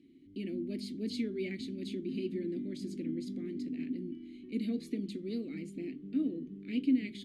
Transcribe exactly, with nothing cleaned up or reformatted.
you know, what's, what's your reaction, what's your behavior, and the horse is going to respond to that. And it helps them to realize that, oh, I can actually